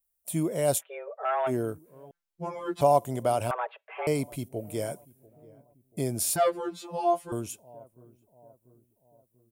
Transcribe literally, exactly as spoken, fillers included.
to ask you earlier when we were talking about how much pay people get in severance offers.